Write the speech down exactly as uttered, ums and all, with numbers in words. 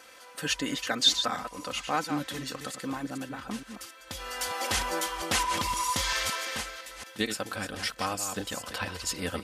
verstehe ich ganz stark unter Spaß und natürlich auch das gemeinsame Lachen. Wirksamkeit und Spaß sind ja auch Teile des Ehren.